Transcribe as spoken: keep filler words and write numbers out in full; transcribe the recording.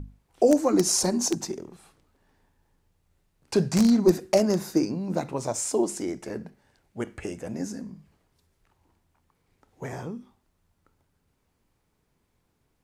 overly sensitive to deal with anything that was associated with paganism. Well,